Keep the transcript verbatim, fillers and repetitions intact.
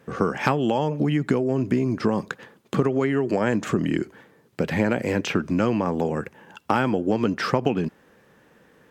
her, "How long will you go on being drunk? Put away your wine from you." But Hannah answered, "No, my lord, I am a woman troubled in